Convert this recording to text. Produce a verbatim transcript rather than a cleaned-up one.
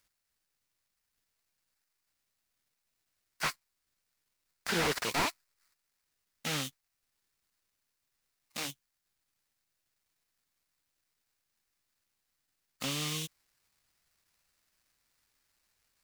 クローゼットがうん。うん。うん。